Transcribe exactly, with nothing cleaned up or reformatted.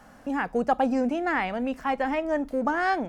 นี่หากูจะไปยืมที่ไหนมันมีใครจะให้เงินกูบ้าง